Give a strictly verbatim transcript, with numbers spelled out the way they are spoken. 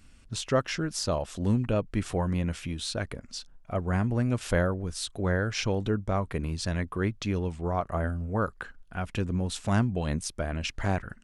The structure itself loomed up before me in a few seconds, a rambling affair with square, shouldered balconies and a great deal of wrought iron work, after the most flamboyant Spanish pattern.